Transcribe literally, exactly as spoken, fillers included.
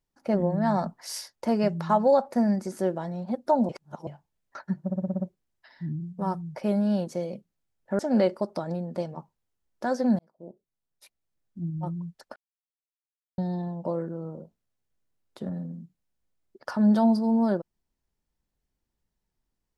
생각해 음, 보면 되게 음, 바보 같은 짓을 많이 했던 것 같아요. 막 음, 괜히 이제 별점 낼 것도 아닌데 막 짜증내고 막 음, 그런 걸로 좀 감정 소모를